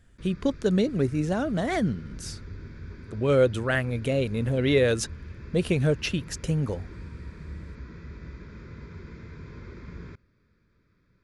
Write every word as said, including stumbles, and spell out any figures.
He put them in with his own hands." The words rang again in her ears, making her cheeks tingle.